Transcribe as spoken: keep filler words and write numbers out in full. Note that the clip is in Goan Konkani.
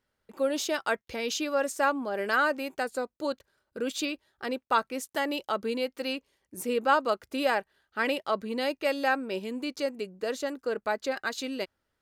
एकुणशे अठ्ठ्यांयशीं वर्सा मरणा आदीं ताचो पूत ऋषी आनी पाकिस्तानी अभिनेत्री झेबा बख्तियार हांणी अभिनय केल्ल्या मेहंदीचें दिग्दर्शन करपाचें आशिल्लें.